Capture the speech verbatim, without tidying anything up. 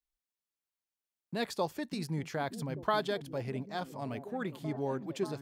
Next, I'll fit these new tracks to my project by hitting F on my QWERTY keyboard, which is a